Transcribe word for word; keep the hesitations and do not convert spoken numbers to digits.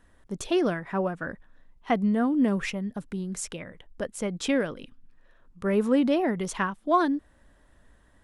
The tailor, however, had no notion of being scared, but said cheerily, "Bravely dared is half won."